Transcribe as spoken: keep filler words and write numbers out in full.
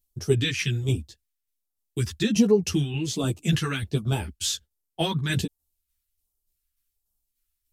tradition meet. With digital tools like interactive maps, augmented